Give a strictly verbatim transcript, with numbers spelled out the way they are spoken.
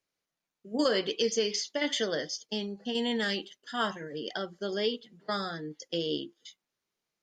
Wood is a specialist in Canaanite pottery of the Late Bronze Age.